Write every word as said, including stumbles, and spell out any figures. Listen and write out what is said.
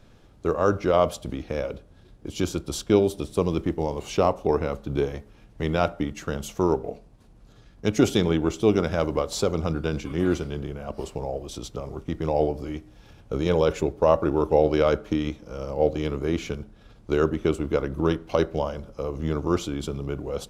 There are jobs to be had. It's just that the skills that some of the people on the shop floor have today may not be transferable. Interestingly, we're still going to have about seven hundred engineers in Indianapolis when all this is done. We're keeping all of the, uh, the intellectual property work, all the I P, uh, all the innovation there because we've got a great pipeline of universities in the Midwest